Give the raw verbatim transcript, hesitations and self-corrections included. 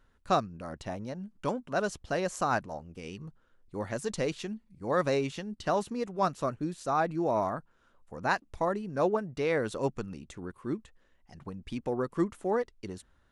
Come, D'Artagnan, don't let us play a sidelong game. Your hesitation, your evasion, tells me at once on whose side you are. For that party no one dares openly to recruit, and when people recruit for it, it is